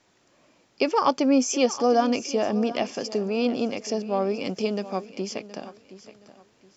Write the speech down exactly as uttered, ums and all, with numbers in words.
even optimists see a slowdown next year amid efforts to rein in excess borrowing and tame the property sector